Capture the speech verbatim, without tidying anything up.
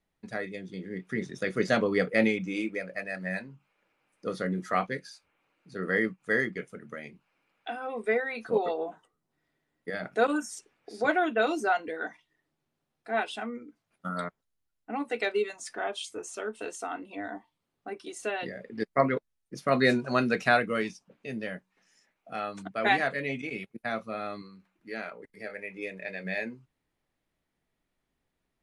anti-engineering frequencies. Like, for example, we have N A D, we have N M N. Those are nootropics. Those are very, very good for the brain. Oh, very cool. So, yeah. Those, what are those under? Gosh, I'm, uh, I don't think I've even scratched the surface on here. Like you said. Yeah, it's probably, it's probably in one of the categories in there. Um, but okay. we have N A D. We have, um, yeah, we have N A D and N M N.